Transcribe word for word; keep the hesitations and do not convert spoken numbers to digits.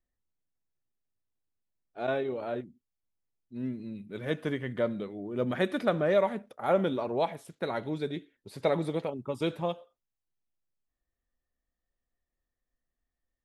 ايوه ايوه. امم الحته دي كانت جامده، ولما حته لما هي راحت عالم الارواح الست العجوزه دي، والست العجوزه جت انقذتها.